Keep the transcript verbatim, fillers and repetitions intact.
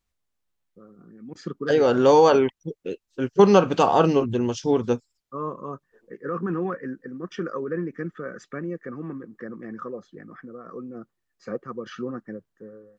يعني مصر كلها ايوه، اللي هو ال- الكورنر بتاع ارنولد المشهور ده. اه اه رغم ان هو ال- الماتش الاولاني اللي كان في اسبانيا كان هم كانوا يعني خلاص، يعني احنا بقى قلنا ساعتها برشلونة كانت